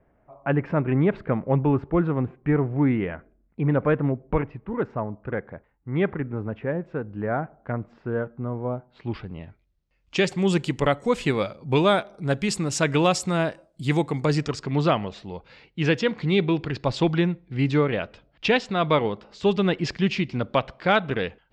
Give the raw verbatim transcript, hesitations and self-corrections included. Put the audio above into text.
Александре Невском он был использован впервые. Именно поэтому партитура саундтрека не предназначается для концертного слушания. Часть музыки Прокофьева была написана согласно его композиторскому замыслу, и затем к ней был приспособлен видеоряд. Часть, наоборот, создана исключительно под кадры,